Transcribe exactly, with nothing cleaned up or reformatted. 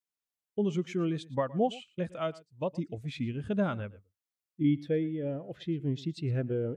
Onderzoeksjournalist Bart Mos legt uit wat die officieren gedaan hebben. Die twee uh, officieren van justitie hebben